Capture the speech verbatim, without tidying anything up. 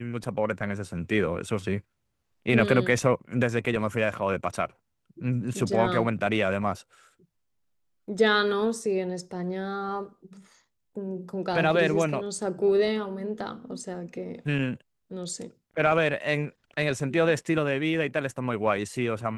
mucha pobreza en ese sentido, eso sí. Y no creo que Mm, eso, desde que yo me fui, haya dejado de pasar. Mm, Supongo que ya, aumentaría, además. ya no, sí, en España uf, mm, con cada Pero a ver, crisis que bueno, nos sacude aumenta, o sea que mm, no sé. pero a ver, en, en el sentido de estilo de vida y tal, está muy guay, sí, o sea,